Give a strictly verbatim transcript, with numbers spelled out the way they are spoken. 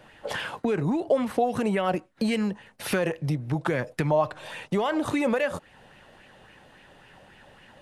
oor hoe om volgende jaar een vir die boeke te maak. Johan, goeiemiddag.